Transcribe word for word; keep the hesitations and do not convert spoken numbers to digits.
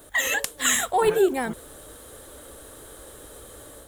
โอ้ยดีงาม